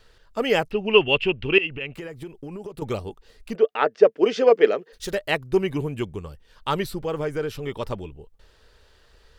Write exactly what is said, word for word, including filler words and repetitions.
আমি এতগুলো বছর ধরে এই ব্যাঙ্কের একজন অনুগত গ্রাহক, কিন্তু আজ যা পরিষেবা পেলাম সেটা একদমই গ্রহণযোগ্য নয়। আমি সুপারভাইজারের সঙ্গে কথা বলব।